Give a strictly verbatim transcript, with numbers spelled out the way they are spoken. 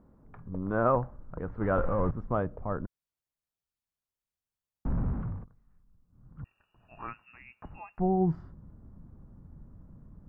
No. I guess we got it. Oh, is this my partner? Bulls.